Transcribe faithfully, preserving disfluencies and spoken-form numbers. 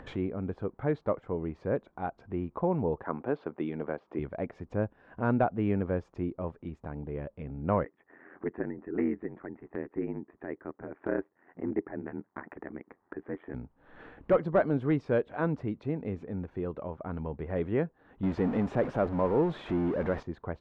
She undertook postdoctoral research at the Cornwall campus of the University of Exeter and at the University of East Anglia in Norwich, returning to Leeds in twenty thirteen to take up her first independent academic position. Doctor Bretman's research and teaching is in the field of animal behaviour. Using insects as models, she addresses questions